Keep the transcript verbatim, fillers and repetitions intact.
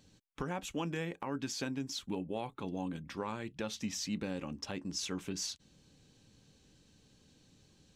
Perhaps one day our descendants will walk along a dry, dusty seabed on Titan's surface,